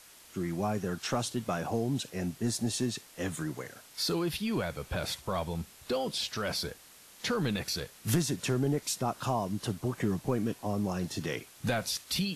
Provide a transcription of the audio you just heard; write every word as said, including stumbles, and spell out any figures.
Why they're trusted by homes and businesses everywhere. So if you have a pest problem, don't stress it. Terminix it. Visit Terminix dot com to book your appointment online today. That's T